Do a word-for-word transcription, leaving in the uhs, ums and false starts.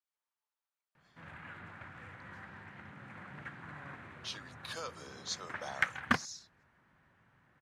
She recovers her balance.